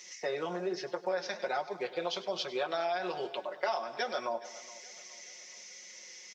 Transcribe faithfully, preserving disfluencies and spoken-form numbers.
dos mil diecisiete fue desesperada porque es que no se conseguía nada en los automercados, ¿entiendes? No.